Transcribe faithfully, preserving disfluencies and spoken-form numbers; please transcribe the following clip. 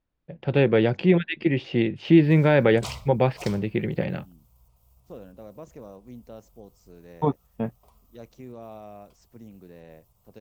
例えば野球もできるし、シーズンが合えば野球もバスケもできるみたいな。うん。そうだよね。だからバスケはウィンタースポーツで、そうですね。野球はスプリングで、例え